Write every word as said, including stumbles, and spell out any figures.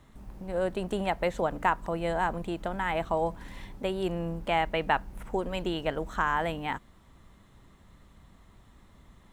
เออจริงๆอย่าไปสวนกลับเขาเยอะอะบางทีเจ้านายเขาได้ยินแกไปแบบพูดไม่ดีกับลูกค้าอะไรเงี้ย